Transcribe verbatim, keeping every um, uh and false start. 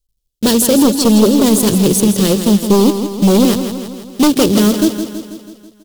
Bạn sẽ được chiêm ngưỡng đa dạng hệ sinh thái phong phú, mới lạ. Bên cạnh đó, các